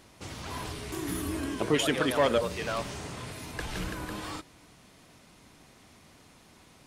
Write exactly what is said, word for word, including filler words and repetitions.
I pushed him pretty far though. You know.